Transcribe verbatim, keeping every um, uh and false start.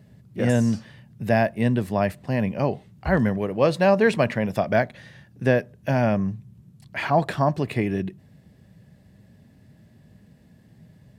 yes. in that end-of-life planning. Oh, I remember what it was now. There's my train of thought back. That um, how complicated